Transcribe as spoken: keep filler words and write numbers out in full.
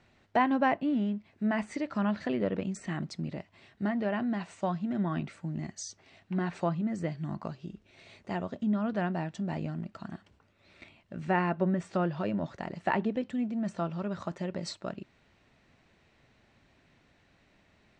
بنابراین مسیر کانال خیلی داره به این سمت میره. من دارم مفاهیم مایندفولنس، مفاهیم ذهن آگاهی، در واقع اینا رو دارم براتون بیان میکنم و با مثالهای مختلف، و اگه بتونید این مثالها رو به خاطر بسپارید.